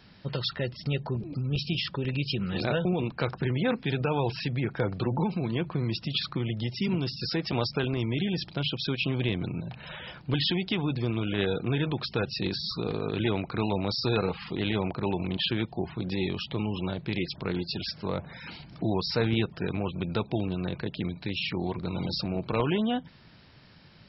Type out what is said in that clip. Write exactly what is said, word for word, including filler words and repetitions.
ну, так сказать, некую мистическую легитимность, да? Он, как премьер, передавал себе, как другому, некую мистическую легитимность, и с этим остальные мирились, потому что все очень временное. Большевики выдвинули, наряду, кстати, с левым крылом эсеров и левым крылом меньшевиков, идею, что нужно опереть правительство о советы, может быть, дополненные какими-то еще органами самоуправления.